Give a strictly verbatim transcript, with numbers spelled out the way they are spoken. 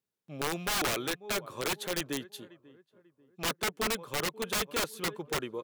ମୁଁ ମୋ ୱାଲେଟଟା ଘରେ ଛାଡ଼ି ଦେଇଚି । ମତେ ପୁଣି ଘରକୁ ଯାଇକି ଆସିବାକୁ ପଡ଼ିବ ।